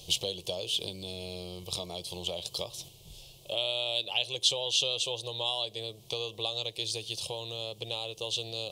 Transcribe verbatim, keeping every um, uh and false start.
We spelen thuis en uh, we gaan uit van onze eigen kracht. Uh, eigenlijk zoals, uh, zoals normaal. Ik denk dat, dat het belangrijk is dat je het gewoon uh, benadert als een, uh,